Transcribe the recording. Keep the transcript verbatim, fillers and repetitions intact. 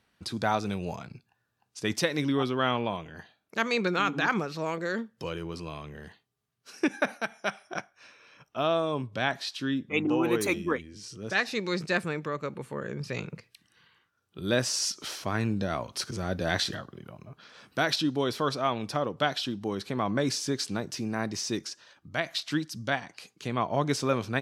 two thousand one. So they technically was around longer. I mean, but not that much longer. But it was longer. um, Backstreet they Boys. They knew to take breaks. Backstreet Boys definitely broke up before N Sync. Let's find out, because I actually I really don't know. Backstreet Boys' first album, titled Backstreet Boys, came out May sixth, nineteen ninety-six. Backstreet's Back came out August eleventh,